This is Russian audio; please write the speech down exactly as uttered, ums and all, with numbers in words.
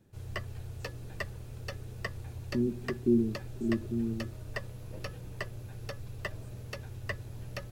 Не четыре,